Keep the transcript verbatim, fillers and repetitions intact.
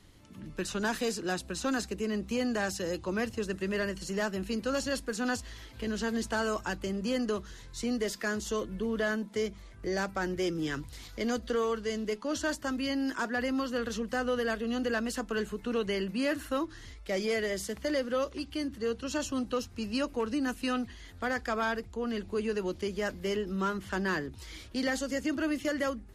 personajes, las personas que tienen tiendas, eh, comercios de primera necesidad, en fin, todas esas personas que nos han estado atendiendo sin descanso durante la pandemia. En otro orden de cosas, también hablaremos del resultado de la reunión de la Mesa por el Futuro del Bierzo, que ayer eh, se celebró y que, entre otros asuntos, pidió coordinación para acabar con el cuello de botella del Manzanal. Y la Asociación Provincial de Autónomos